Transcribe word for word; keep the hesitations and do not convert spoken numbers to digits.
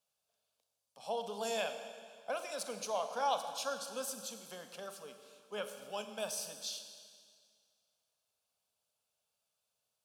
Behold the Lamb. I don't think that's going to draw crowds, but church, listen to me very carefully. We have one message.